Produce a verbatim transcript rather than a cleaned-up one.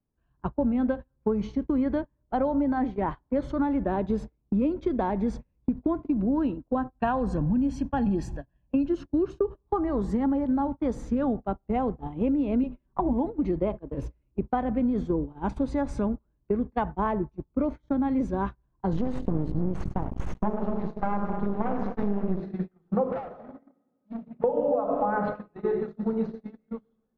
A comenda foi instituída para homenagear personalidades e entidades que contribuem com a causa municipalista. Em discurso, Romeu Zema enalteceu o papel da M M ao longo de décadas e parabenizou a associação pelo trabalho de profissionalizar as gestões municipais. Somos o estado que mais tem municípios no Brasil e boa parte deles municípios